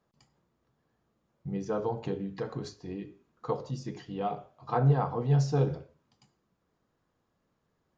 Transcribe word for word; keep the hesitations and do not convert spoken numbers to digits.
Mais avant qu'elle eût accosté, Corty s'écria: — Ranyah, reviens seule!